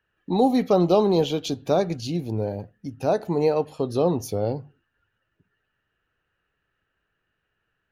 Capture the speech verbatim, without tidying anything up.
"Mówi pan do mnie rzeczy tak dziwne i tak mnie obchodzące."